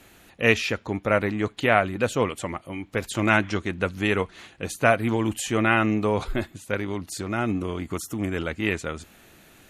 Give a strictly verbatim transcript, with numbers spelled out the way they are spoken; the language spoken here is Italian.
esce a comprare gli occhiali da solo, insomma un personaggio che davvero sta rivoluzionando, sta rivoluzionando i costumi della Chiesa.